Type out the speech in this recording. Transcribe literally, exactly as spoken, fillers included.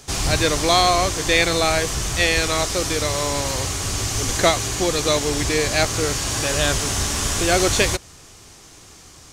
I did a vlog, a day in the life, and also did a, um, when the cops pulled us over, we did after that happened. So y'all go check